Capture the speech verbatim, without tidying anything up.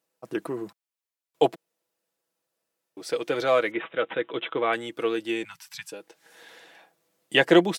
Děkuju. Op- se otevřela registrace k očkování pro lidi nad třicet. Jak robustní